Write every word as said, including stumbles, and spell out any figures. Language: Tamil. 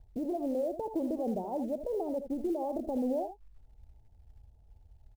இவ்வளவு லேட்டா கொண்டு வந்தா எப்படி நாங்க ஸ்விக்கில ஆர்டர் பண்ணுவோம்?